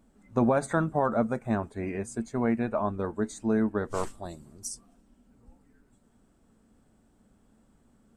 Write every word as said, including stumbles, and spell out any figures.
The western part of the county is situated on the Richelieu River plains.